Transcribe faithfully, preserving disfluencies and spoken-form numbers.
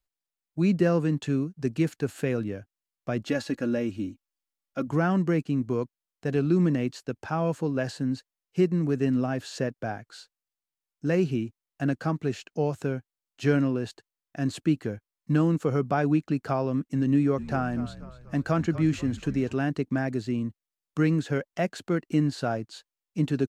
We delve into The Gift of Failure by Jessica Lahey, a groundbreaking book that illuminates the powerful lessons hidden within life's setbacks. Lahey, an accomplished author, journalist, and speaker, known for her bi-weekly column in the New York Times and contributions to The Atlantic magazine, brings her expert insights into the